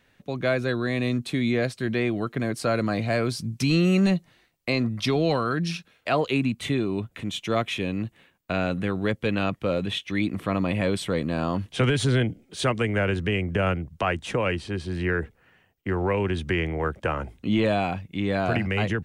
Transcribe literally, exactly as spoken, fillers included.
Couple guys I ran into yesterday working outside of my house, Dean and George, L eighty-two Construction. Uh, they're ripping up uh, the street in front of my house right now. So this isn't something that is being done by choice. This is your your road is being worked on. Yeah, yeah. Pretty major I,